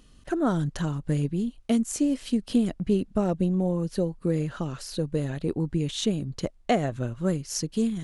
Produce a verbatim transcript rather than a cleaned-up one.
Come on, Tar Baby, and see if you can't beat Bobby Moore's old gray horse so bad it will be a shame to ever race again.